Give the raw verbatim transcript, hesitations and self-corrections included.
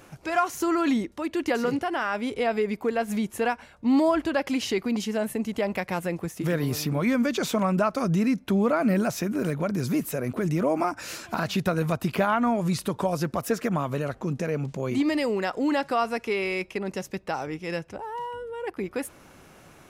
Però solo lì, poi tu ti allontanavi sì. e avevi quella Svizzera molto da cliché, quindi ci siamo sentiti anche a casa in questi giorni. Verissimo, io invece sono andato addirittura nella sede delle guardie svizzere, in quel di Roma, a Città del Vaticano, ho visto cose pazzesche, ma ve le racconteremo poi. Dimmene una, una cosa che, che non ti aspettavi, che hai detto, ah guarda qui, questo...